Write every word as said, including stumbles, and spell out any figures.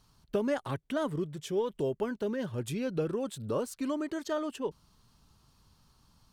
તમે આટલા વૃદ્ધ છો, તો પણ તમે હજીય દરરોજ દસ કિલોમીટર ચાલો છો?